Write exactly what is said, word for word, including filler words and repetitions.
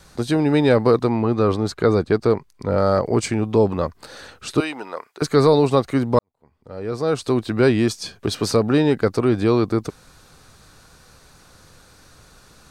Но, тем не менее, об этом мы должны сказать. Это э, очень удобно. Что именно? Ты сказал, нужно открыть банку. Я знаю, что у тебя есть приспособление, которое делает это